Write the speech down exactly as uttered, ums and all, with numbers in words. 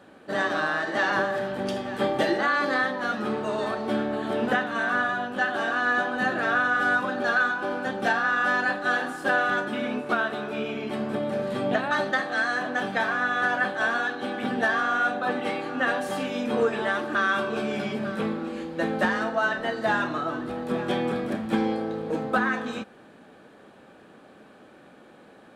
Alaala, dala ng ambon, daang-daang larawan ng nadaraan sa aking paningin. Daan-daan nakaraan, ibinabalik ng simoy ng hangin. Natawa na lamang, o bakit